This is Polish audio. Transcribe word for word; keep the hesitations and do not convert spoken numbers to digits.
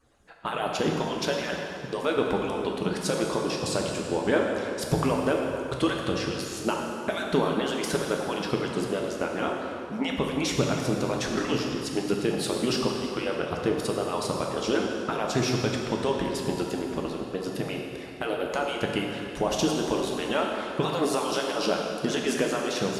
a raczej połączenie nowego poglądu, który chcemy komuś osadzić w głowie, z poglądem, który ktoś już zna. Ewentualnie, jeżeli chcemy nakłonić kogoś do zmiany zdania, nie powinniśmy akcentować różnic między tym, co już komunikujemy, a tym, co dana osoba wierzy, a raczej szukać podobieństw między tymi, między tymi elementami takiej płaszczyzny porozumienia, wychodząc z założenia, że jeżeli zgadzamy się